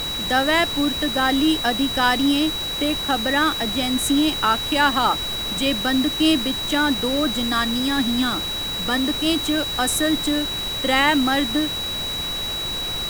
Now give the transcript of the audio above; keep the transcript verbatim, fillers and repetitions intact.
दवै पुर्तगाली अधिकारियें ते खबरां अजैंसियें आखेआ हा जे बंधकें बिच्चां दो जनानियां हियां। बंधकें च असल च त्रै मर्द